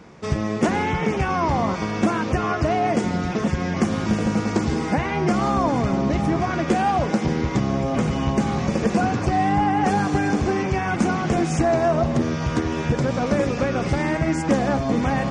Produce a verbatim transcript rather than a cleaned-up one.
Hang on, my darling. Hang on if you want to go. But everything else on the shelf. With a little bit of fanny stuff, you might